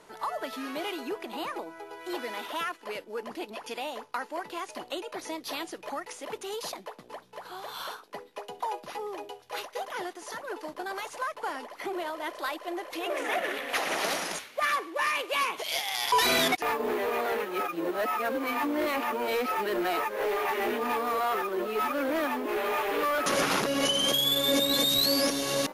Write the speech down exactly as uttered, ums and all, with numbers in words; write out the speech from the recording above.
All the humidity you can handle. Even a half-wit wouldn't picnic today. Our forecast an eighty percent chance of precipitation. Oh, poo. I think I let the sunroof open on my slug bug. Well, that's life in the pig city. Stop working!